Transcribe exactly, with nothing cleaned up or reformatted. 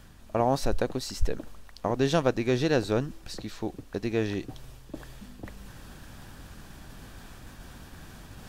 Alors on s'attaque au système. Alors déjà on va dégager la zone, parce qu'il faut la dégager.